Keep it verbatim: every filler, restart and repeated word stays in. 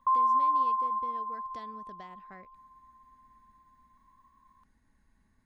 There's many a good bit of work done with a bad heart.